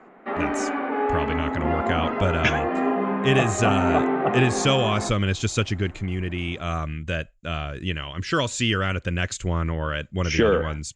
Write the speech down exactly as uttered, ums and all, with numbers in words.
that's probably not going to work out. But um, it is uh, it is so awesome, and it's just such a good community um, that uh, you know, I'm sure I'll see you around at the next one or at one of the sure. other ones